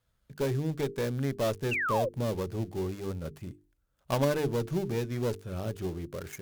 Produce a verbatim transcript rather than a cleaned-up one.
કહ્યું કે તેમની પાસે સ્ટોકમાં વધુ ગોળીઓ નથી. અમારે વધુ બે દિવસ રાહ જોવી પડશે.